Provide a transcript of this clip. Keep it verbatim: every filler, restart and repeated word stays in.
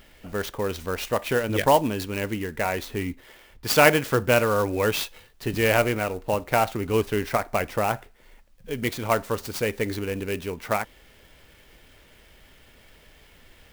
verse chorus verse structure. And the yeah. problem is whenever you're guys who decided for better or worse to do a heavy metal podcast where we go through track by track, it makes it hard for us to say things about individual tracks.